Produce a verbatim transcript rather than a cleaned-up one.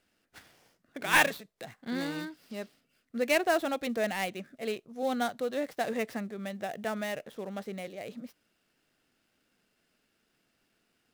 Aika ärsyttää. Mm, jep. Mutta kertaus on opintojen äiti. Eli vuonna tuhatyhdeksänsataayhdeksänkymmentä Dahmer surmasi neljä ihmistä.